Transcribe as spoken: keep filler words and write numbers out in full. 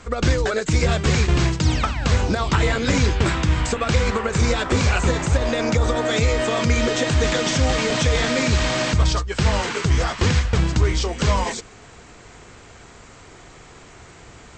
A bill and a T I P. Now I am lean, so I gave her a Z I P. I said send them girls over here for me, Majestic and Shorty and J and me. Flash up your phone, the V I P, raise your class.